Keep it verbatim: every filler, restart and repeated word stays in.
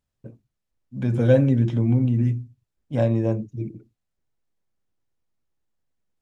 بتغني بتلوموني ليه؟ يعني ده انت.